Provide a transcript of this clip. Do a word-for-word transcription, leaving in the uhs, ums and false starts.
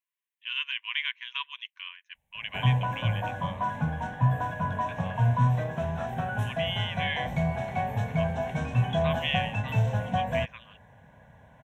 여자들이 머리가 길다 보니까 이제 머리 말리는데 오래 걸리잖아. 그래서 머리를 삼 일 이상, 삼 일 이상